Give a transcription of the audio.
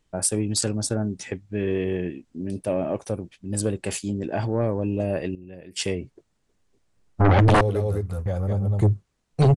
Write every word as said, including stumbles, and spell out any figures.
على سبيل المثال مثلا بتحب آه، انت اكتر بالنسبة للكافيين القهوة ولا ال- الشاي؟ انا بحب القهوه جدا، يعني انا ممكن